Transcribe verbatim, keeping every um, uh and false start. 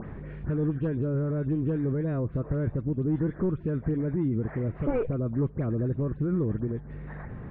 stanno ruggendo raggiungendo Venausa attraverso appunto dei percorsi alternativi perché la strada è stata bloccata dalle forze dell'ordine.